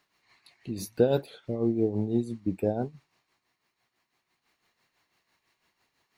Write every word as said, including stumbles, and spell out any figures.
Is that how your niece began?